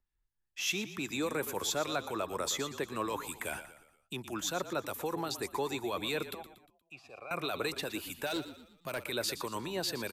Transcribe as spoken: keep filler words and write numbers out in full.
Xi pidió reforzar la colaboración tecnológica, impulsar plataformas de código abierto y cerrar la brecha digital para que las economías emergentes